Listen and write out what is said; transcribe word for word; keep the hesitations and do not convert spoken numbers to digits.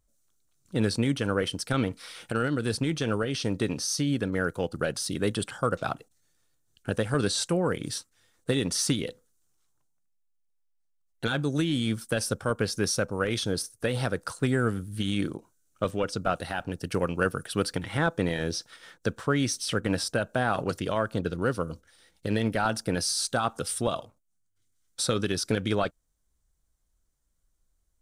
And this new generation's coming. And remember, this new generation didn't see the miracle at the Red Sea. They just heard about it. Right? They heard the stories. They didn't see it. And I believe that's the purpose of this separation, is that they have a clear view of what's about to happen at the Jordan River. Because what's going to happen is the priests are going to step out with the ark into the river, and then God's going to stop the flow so that it's going to be like